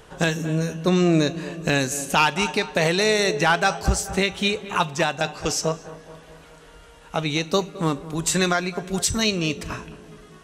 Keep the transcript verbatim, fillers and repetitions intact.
तुम शादी के पहले ज़्यादा खुश थे कि अब ज़्यादा खुश हो? अब ये तो पूछने वाली को पूछना ही नहीं था।